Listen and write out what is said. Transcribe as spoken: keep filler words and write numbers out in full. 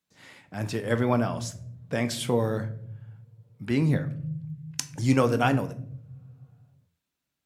And to everyone else, thanks for being here. You know that I know that